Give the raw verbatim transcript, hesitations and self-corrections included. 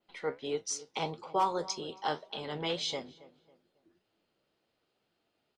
attributes and quality of animation.